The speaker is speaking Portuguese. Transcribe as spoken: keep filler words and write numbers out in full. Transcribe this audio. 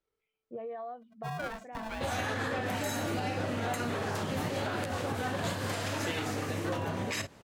E aí ela vai pra... Sim, sim.